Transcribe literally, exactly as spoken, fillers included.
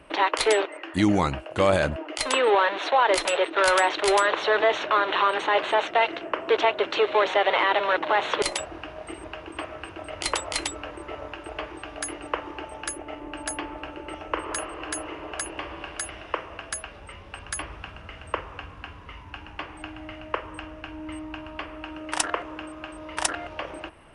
Attack two. U one, go ahead. U one, SWAT is needed for arrest warrant service, armed homicide suspect. Detective two four seven Adam requests...